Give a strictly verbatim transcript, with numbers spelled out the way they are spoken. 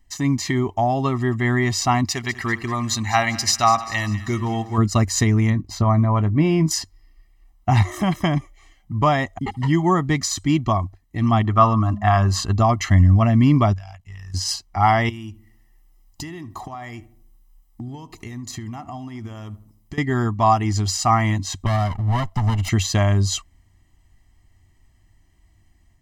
listening to all of your various scientific curriculums and having to stop and Google words like salient so I know what it means. But you were a big speed bump in my development as a dog trainer. And what I mean by that is I didn't quite look into not only the bigger bodies of science, but what the literature says,